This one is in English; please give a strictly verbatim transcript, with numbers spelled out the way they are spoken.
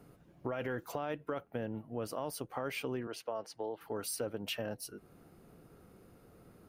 Writer Clyde Bruckman was also partially responsible for Seven Chances.